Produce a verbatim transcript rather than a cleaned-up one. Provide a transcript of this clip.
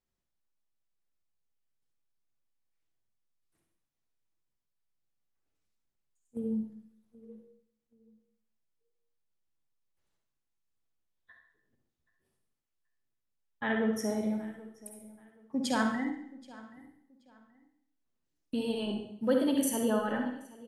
Sí. Algo serio. Escúchame, eh, voy a tener que salir ahora.